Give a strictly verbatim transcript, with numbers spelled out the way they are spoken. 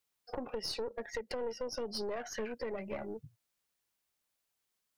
Compression acceptant l'essence ordinaire s'ajoute à la gamme.